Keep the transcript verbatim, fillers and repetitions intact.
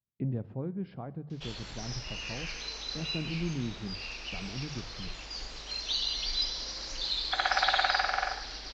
In der Folge scheiterte der geplante Verkauf erst an Indonesien, dann an Ägypten.